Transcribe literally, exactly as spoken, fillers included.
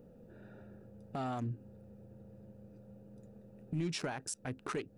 um, new tracks, I'd create